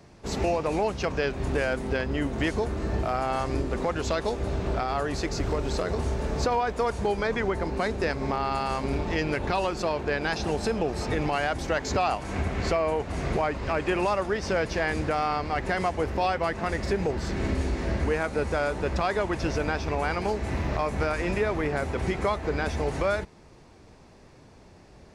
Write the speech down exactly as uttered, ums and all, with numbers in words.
For the launch of the, the, the new vehicle, um, the quadricycle, uh, R E sixty quadricycle. So I thought, well, maybe we can paint them um, in the colours of their national symbols in my abstract style. So I, I did a lot of research, and um, I came up with five iconic symbols. We have the, the, the tiger, which is the national animal of uh, India. We have the peacock, the national bird.